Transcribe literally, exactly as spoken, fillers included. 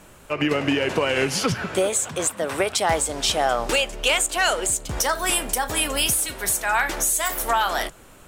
W N B A players. This is The Rich Eisen Show with guest host, W W E superstar Seth Rollins.